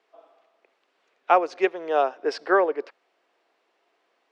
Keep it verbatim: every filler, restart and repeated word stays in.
I was giving uh, this girl a guitar.